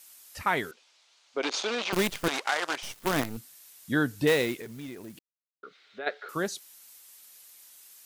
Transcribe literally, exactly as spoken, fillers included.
tired. But as soon as you reach for the Irish Spring, your day immediately gets better. That crisp